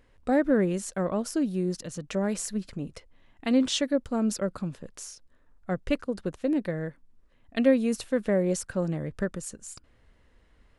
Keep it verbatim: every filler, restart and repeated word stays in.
Barberries are also used as a dry sweetmeat and in sugar plums or comfits, are pickled with vinegar, and are used for various culinary purposes.